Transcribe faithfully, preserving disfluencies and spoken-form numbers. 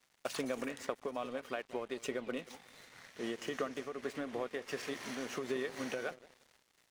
Trusting company, सबको मालूम है फ्लाइट बहुत ही अच्छी कंपनी है। तो ये थ्री ट्वेंटी फोर रुपीज़ में बहुत ही अच्छे शूज़ है ये विंटर का।